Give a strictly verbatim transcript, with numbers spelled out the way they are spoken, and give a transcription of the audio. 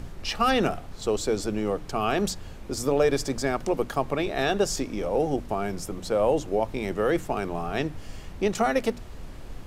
China, so says the New York Times. This is the latest example of a company and a C E O who finds themselves walking a very fine line in trying to get